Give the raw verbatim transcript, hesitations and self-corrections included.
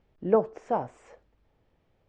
låtsas